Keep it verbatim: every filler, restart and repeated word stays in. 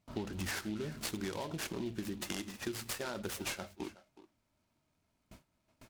wurde die Schule zur Georgischen Universität für Sozialwissenschaften.